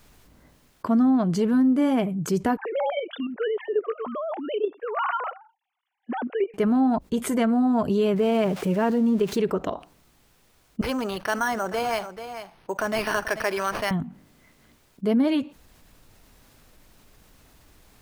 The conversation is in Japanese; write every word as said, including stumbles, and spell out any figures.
この自分で自宅で筋トレすることのメリットは、なんといってもいつでも家で手軽にできること。ジムに行かないのでお金がかかりません。デメリット